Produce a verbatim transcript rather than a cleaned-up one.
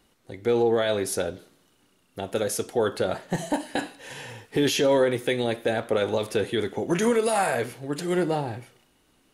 Like Bill O'Reilly said, not that I support uh, his show or anything like that, but I love to hear the quote, "We're doing it live! We're doing it live!"